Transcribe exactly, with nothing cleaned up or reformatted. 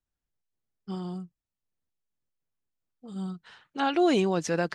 嗯嗯，那露营我觉得